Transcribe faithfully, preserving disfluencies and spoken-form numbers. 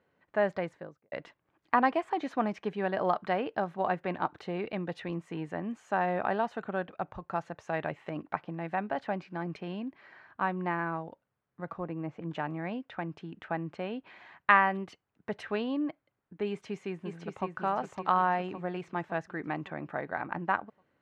Thursdays feels good. And I guess I just wanted to give you a little update of what I've been up to in between seasons. So I last recorded a podcast episode, I think, back in November twenty nineteen. I'm now recording this in January twenty twenty. And between these two seasons these of the podcast, seasons, I released my first group mentoring program. And that was